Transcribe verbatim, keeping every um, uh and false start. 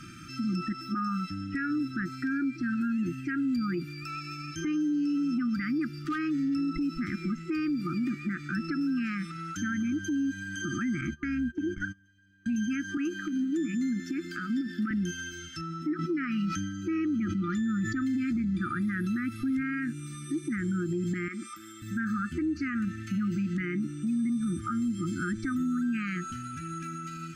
cùng thịt bò, rau và cơm cho hơn một trăm người. Tuy nhiên, dù đã nhập quan nhưng thi thể của Sam vẫn được đặt ở trong nhà cho đến khi tổ lễ tang chính thức, vì gia quyến không muốn để người chết ở một mình. Lúc này, Sam được mọi người trong gia đình gọi là Macula, tức là người bị bệnh, và họ tin rằng dù bị bệnh nhưng linh hồn ông vẫn ở trong ngôi nhà.